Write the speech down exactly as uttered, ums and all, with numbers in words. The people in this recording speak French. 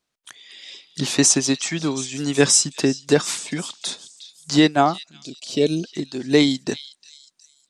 Il fait ses études aux universités d'Erfurt, d'Iéna, de Kiel et de Leyde.